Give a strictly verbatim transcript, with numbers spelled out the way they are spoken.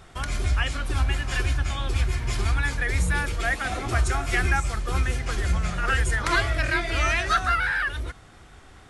Hay próximamente entrevistas, todo bien. Nos vemos en las entrevistas por ahí con el Como Pachón que anda por todo México el viejón. Ay, qué rápido, ¿eh?